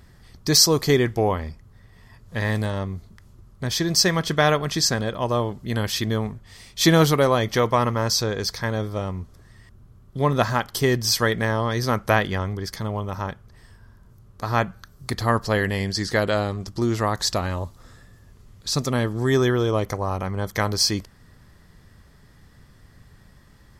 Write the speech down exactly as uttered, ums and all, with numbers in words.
dislocated boy. And um, now she didn't say much about it when she sent it, although, you know, she knew she knows what I like. Joe Bonamassa is kind of um, one of the hot kids right now. He's not that young, but he's kind of one of the hot the hot guitar player names. He's got um, the blues rock style. Something I really, really like a lot. I mean, I've gone to see